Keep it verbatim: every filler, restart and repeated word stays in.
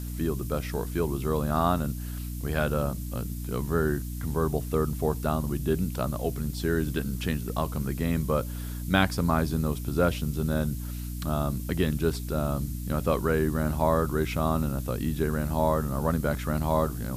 field, the best short field was early on, and we had a, a, a very convertible third and fourth down that we didn't on the opening series. It didn't change the outcome of the game, but maximizing those possessions. And then, um, again, just, um, you know, I thought Ray ran hard, Ray Sean, and I thought E J ran hard, and our running backs ran hard. You know,